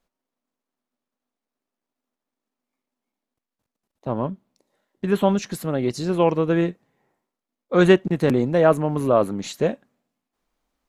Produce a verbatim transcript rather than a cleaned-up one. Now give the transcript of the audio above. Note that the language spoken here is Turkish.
Tamam. Bir de sonuç kısmına geçeceğiz. Orada da bir özet niteliğinde yazmamız lazım işte.